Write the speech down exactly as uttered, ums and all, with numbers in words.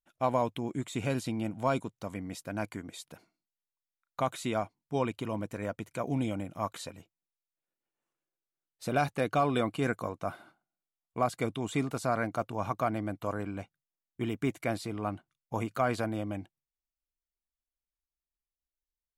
avautuu yksi Helsingin vaikuttavimmista näkymistä. Kaksi ja puoli kilometriä pitkä Unionin akseli. Se lähtee Kallion kirkolta, laskeutuu Siltasaaren katua Hakaniemen torille, yli Pitkän sillan, ohi Kaisaniemen